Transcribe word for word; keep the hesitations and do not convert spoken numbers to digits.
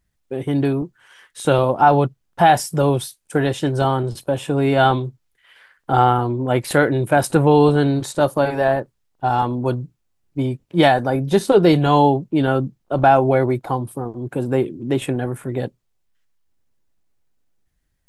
Hindu. So I would pass those traditions on, especially um um like certain festivals and stuff like that um would be yeah, like just so they know, you know, about where we come from because they they should never forget.